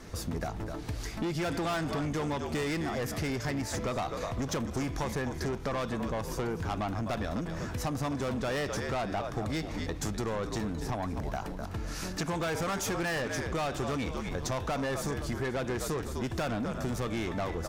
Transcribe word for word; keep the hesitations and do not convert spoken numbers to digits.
이 기간 동안 동종업계인 에스케이하이닉스주가가 육 점 구이 퍼센트 떨어진 것을 감안한다면 삼성전자의 주가 낙폭이 두드러진 상황입니다. 증권가에서는 최근에 주가 조정이 저가 매수 기회가 될 수 있다는 분석이 나오고 있습니다.